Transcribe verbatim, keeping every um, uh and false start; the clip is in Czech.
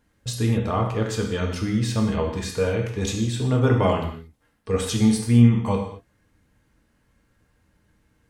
Stejně tak, jak se vyjadřují sami autisté, kteří jsou neverbální, prostřednictvím